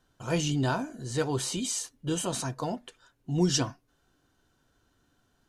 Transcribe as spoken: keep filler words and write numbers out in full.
Regina, zéro six, deux cent cinquante Mougins